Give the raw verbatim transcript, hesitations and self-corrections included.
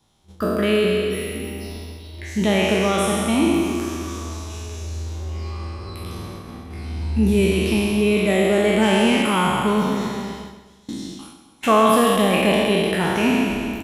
कपड़े डाई करवा सकते हैं। ये देखें, ये डाई वाले भाई हैं, आपको ट्राउज़र डाई करके दिखाते हैं।